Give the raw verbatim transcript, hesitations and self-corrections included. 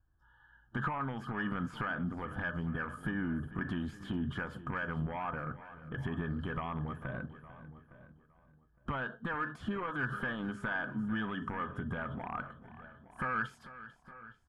The Cardinals were even threatened with having their food reduced to just bread and water if they didn't get on with it. But there were two other things that really broke the deadlock. First,